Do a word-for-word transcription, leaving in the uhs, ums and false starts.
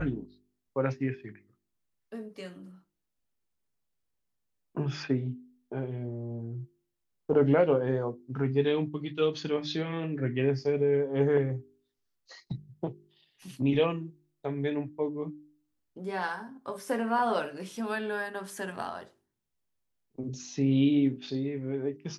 luz, por así decirlo. Entiendo. Sí. eh, pero claro, eh, requiere un poquito de observación, requiere ser eh, eh, mirón también un poco. Ya, observador, dejémoslo en observador. Sí, sí, hay que